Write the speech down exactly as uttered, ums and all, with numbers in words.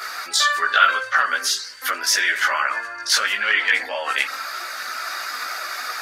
We're done with permits from the City of Toronto, so you know you're getting quality.